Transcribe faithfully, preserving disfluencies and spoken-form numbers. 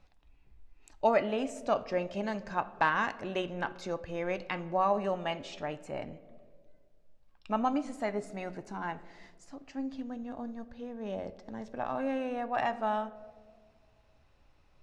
Or at least stop drinking and cut back leading up to your period and while you're menstruating. My mum used to say this to me all the time, stop drinking when you're on your period. And I used to be like, oh yeah, yeah, yeah, whatever.